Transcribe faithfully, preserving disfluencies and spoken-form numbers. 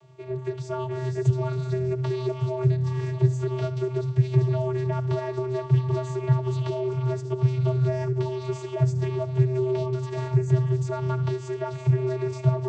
It's always it's one thing to be a morning. It's another to be alone. And I brag on every blessing I was born. Let's believe I'm bad. Won't you see I stay up in New Orleans? Every time I visit I feel it. It's not